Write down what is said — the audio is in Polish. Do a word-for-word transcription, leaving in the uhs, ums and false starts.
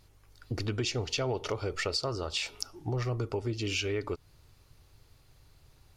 Gdyby się chciało trochę przesadzać, można by powiedzieć, że jego